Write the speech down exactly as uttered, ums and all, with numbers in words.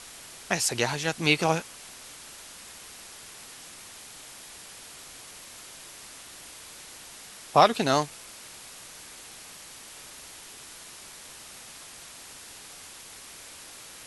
Essa guerra já meio que ela. Claro que não.